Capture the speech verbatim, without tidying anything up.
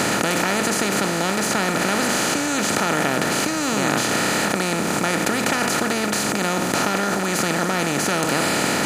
Like, I had to say for the longest time, and I was a huge Potterhead, huge. Yeah. I mean, my three cats were named, you know, Potter, Weasley, and Hermione, so yep.